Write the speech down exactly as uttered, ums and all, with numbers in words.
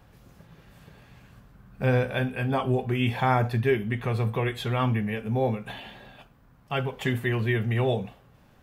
uh, and, and that won't be hard to do because I've got it surrounding me at the moment. I've got two fields here of my own,